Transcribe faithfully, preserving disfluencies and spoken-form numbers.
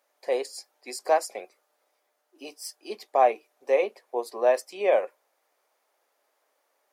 Tastes disgusting. Its eat-by date was last year.